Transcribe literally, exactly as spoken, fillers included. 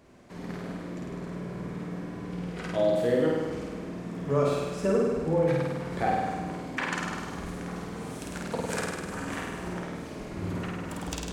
All in favor? Rush. Seven. Warren. Pat.